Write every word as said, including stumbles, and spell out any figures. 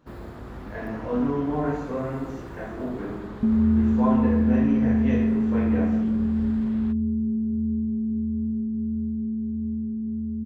And although more restaurants have opened, we found that many have yet to find their feet.